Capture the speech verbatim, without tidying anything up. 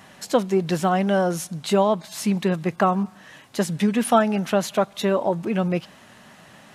Most of the designers' jobs seem to have become just beautifying infrastructure or, you know, making